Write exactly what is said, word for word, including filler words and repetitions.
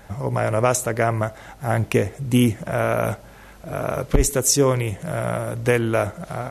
ormai una vasta gamma anche di uh, uh, prestazioni uh, del uh,